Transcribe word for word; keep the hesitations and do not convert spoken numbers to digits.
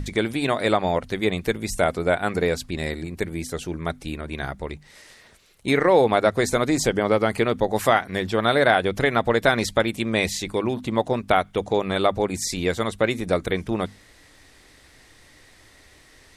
Il vino e la morte, viene intervistato da Andrea Spinelli, intervista sul Mattino di Napoli. In Roma, da questa notizia abbiamo dato anche noi poco fa nel giornale radio, tre napoletani spariti in Messico, l'ultimo contatto con la polizia, sono spariti dal trentuno